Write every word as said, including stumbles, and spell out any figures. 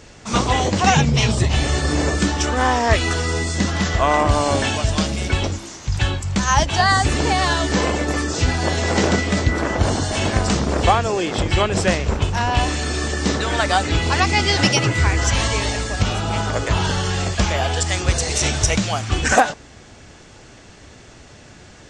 Oh, how about music? Track. Um. I just can't. Finally, she's gonna sing. Uh. Doing like I do. I'm not gonna do the beginning part. Just gonna do it. Okay. Okay. I just can't wait to see. Take one.